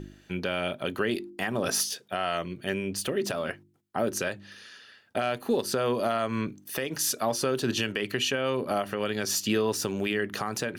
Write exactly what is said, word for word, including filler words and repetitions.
and uh, a great analyst um, and storyteller, I would say. Uh, cool. So um, thanks also to the Jim Bakker Show uh, for letting us steal some weird content